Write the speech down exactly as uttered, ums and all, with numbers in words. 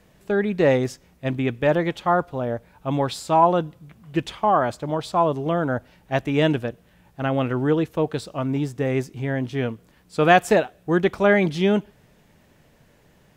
thirty days and be a better guitar player, a more solid guitarist, a more solid learner at the end of it. And I wanted to really focus on these days here in June. So that's it. We're declaring June